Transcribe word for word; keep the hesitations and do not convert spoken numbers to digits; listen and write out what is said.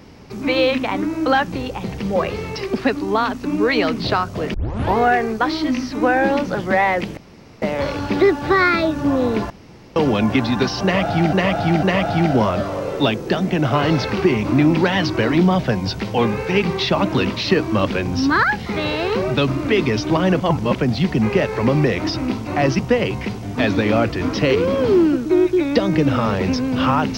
Big and fluffy and moist, with lots of real chocolate. Or luscious swirls of raspberry. Surprise me. No one gives you the snack you, snack you, snack you want. Like Duncan Hines' big new raspberry muffins or big chocolate chip muffins. Muffins? The biggest line of muffins you can get from a mix. As big as they are to take. Mm. Duncan Hines, hot